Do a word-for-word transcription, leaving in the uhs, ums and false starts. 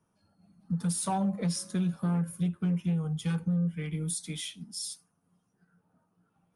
The song is still heard frequently on German radio stations.